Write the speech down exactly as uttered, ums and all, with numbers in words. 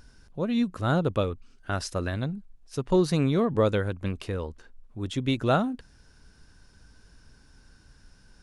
"What are you glad about?" asked Olenin. "Supposing your brother had been killed, would you be glad?"